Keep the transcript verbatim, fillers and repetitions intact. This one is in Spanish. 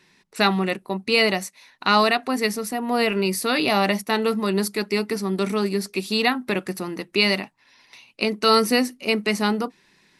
o sea, moler con piedras. Ahora pues eso se modernizó y ahora están los molinos que yo te digo que son dos rodillos que giran, pero que son de piedra. Entonces, empezando